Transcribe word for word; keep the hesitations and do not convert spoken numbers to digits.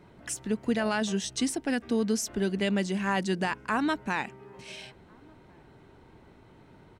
Procura lá Justiça para Todos, programa de rádio da Amapar.